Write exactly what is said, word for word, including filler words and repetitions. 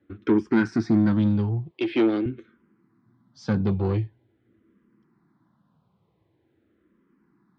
Those glasses in the window, if you want, said the boy.